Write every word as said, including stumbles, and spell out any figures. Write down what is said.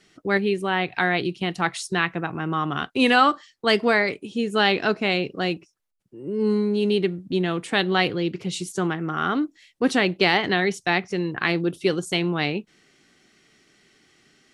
where he's like, all right, you can't talk smack about my mama, you know, like where he's like, okay, like mm, you need to, you know, tread lightly because she's still my mom, which I get and I respect. And I would feel the same way.